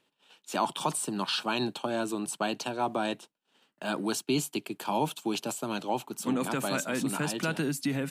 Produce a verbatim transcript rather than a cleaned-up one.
Ist ja auch trotzdem noch schweineteuer, so ein zwei Terabyte äh, U S B-Stick gekauft, wo ich das dann mal draufgezogen habe. Und auf hab, der Fa- alten so Festplatte alte... ist die Hälfte